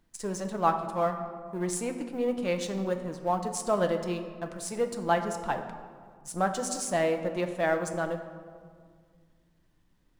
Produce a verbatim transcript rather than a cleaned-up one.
to his interlocutor, who received the communication with his wonted stolidity and proceeded to light his pipe, as much as to say that the affair was none of